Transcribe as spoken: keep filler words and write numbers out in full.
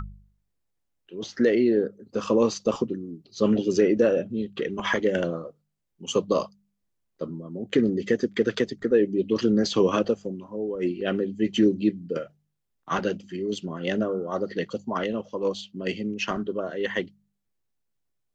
تبص تلاقي انت خلاص تاخد النظام الغذائي ده يعني كأنه حاجة مصدقة. طب ما ممكن اللي كاتب كده كاتب كده بيضر الناس، هو هدفه ان هو يعمل فيديو يجيب عدد فيوز معينة وعدد لايكات معينة وخلاص، ما يهمش عنده بقى اي حاجة.